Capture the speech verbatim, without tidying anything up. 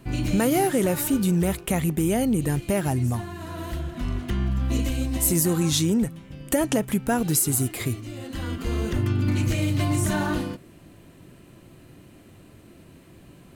Mayer est la fille d'une mère caribéenne et d'un père allemand. Ses origines teintent la plupart de ses écrits.